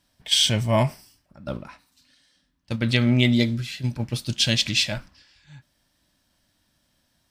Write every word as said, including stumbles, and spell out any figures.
Krzywo. A dobra. To będziemy mieli, jakbyśmy po prostu trzęśli się.